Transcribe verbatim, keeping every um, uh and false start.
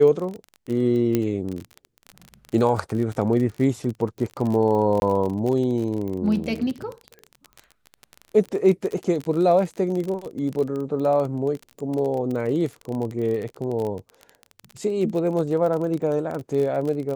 otro. Y, y no, este libro está muy difícil porque es como muy... ¿Muy técnico? Este- este- es que por un lado es técnico y por otro lado es muy como naif, como que es como, sí, podemos llevar a América adelante, América